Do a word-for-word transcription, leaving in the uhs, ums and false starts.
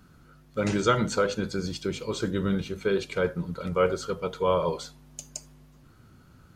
Sein Gesang zeichnete sich durch außergewöhnliche Fähigkeiten und ein weites Repertoire aus.